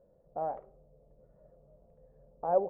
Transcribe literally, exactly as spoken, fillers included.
All right. I will